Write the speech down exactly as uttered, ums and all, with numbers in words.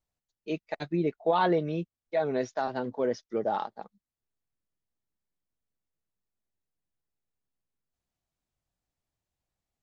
e capire quale nicchia non è stata ancora esplorata.